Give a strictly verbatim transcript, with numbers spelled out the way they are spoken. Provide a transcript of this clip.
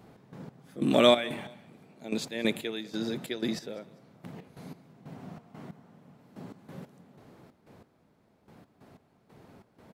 from what I understand, Achilles is Achilles, so...